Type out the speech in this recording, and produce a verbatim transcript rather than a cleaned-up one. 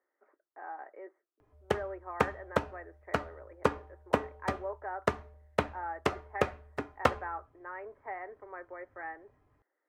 uh, is really hard, and that's why this trailer really hit me this morning. I woke up uh, to text at about nine ten from my boyfriend